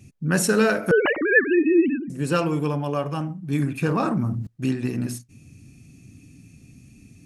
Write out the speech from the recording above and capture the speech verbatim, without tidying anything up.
Mesela güzel uygulamalardan bir ülke var mı bildiğiniz?